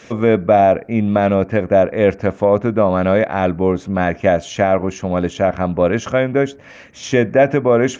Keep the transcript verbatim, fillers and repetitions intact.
علاوه بر این مناطق در ارتفاعات و دامنه‌های البرز، مرکز، شرق و شمال شرق هم بارش خواهیم داشت. شدت بارش